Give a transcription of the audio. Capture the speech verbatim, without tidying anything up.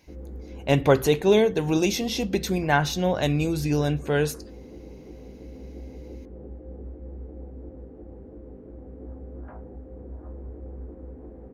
In particular, the relationship between National and New Zealand First